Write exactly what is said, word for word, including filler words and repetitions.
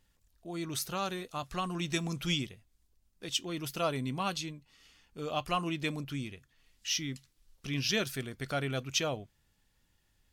o ilustrare a planului de mântuire. Deci o ilustrare în imagini a planului de mântuire. Și prin jertfele pe care le aduceau